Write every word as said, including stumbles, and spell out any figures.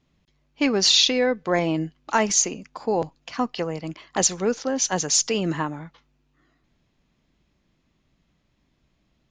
He was sheer brain, icy, cool, calculating, as ruthless as a steam hammer.